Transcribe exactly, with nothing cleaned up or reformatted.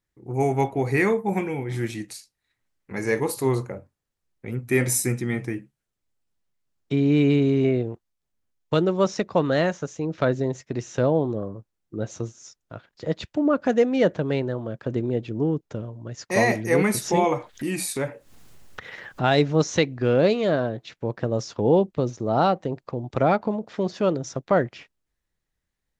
Vou, vou correr ou vou no jiu-jitsu? Mas é gostoso, cara. Eu entendo esse sentimento aí. E quando você começa, assim, faz a inscrição no, nessas. É tipo uma academia também, né? Uma academia de luta, uma escola de É, é uma luta, assim. escola. Isso, é. Aí você ganha, tipo, aquelas roupas lá, tem que comprar. Como que funciona essa parte?